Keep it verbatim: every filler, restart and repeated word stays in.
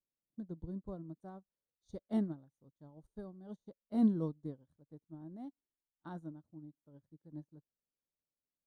מדברים פה על מצב שאין מה לעשות, שהרופא אומר שאין לו דרך לתת מענה, אז אנחנו נצטרך להיכנס